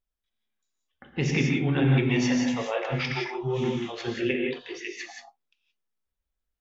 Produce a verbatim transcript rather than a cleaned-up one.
Es gibt unangemessene Verwaltungsstrukturen und Personelle in der Besetzung.